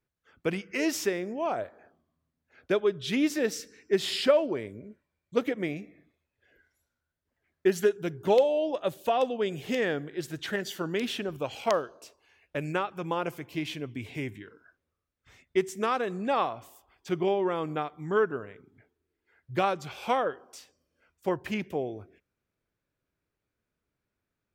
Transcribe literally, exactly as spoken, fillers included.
But he is saying what? That what Jesus is showing, look at me, is that the goal of following him is the transformation of the heart and not the modification of behavior. It's not enough to go around not murdering. God's heart for people